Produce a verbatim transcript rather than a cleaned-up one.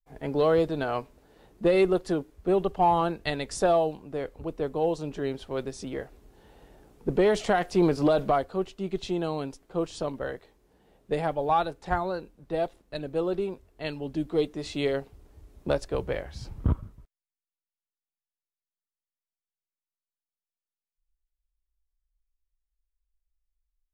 and Gloria Deneau, they look to build upon and excel their, with their goals and dreams for this year. The Bears track team is led by Coach DiGuccino and Coach Sundberg. They have a lot of talent, depth, and ability, and will do great this year. Let's go Bears.